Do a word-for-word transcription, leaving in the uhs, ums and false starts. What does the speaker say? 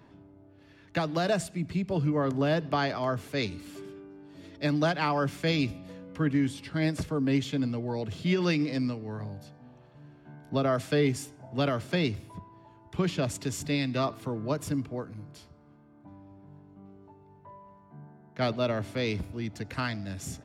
God, let us be people who are led by our faith, and let our faith produce transformation in the world, healing in the world. Let our faith, let our faith push us to stand up for what's important. God, let our faith lead to kindness